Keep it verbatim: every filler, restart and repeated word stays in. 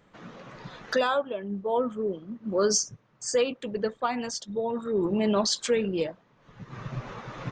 Cloudland Ballroom was said to be the finest ballroom in Australia.